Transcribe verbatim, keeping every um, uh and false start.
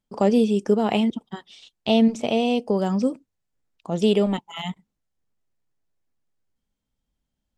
Có gì thì cứ bảo em xong là em sẽ cố gắng giúp. Có gì đâu mà.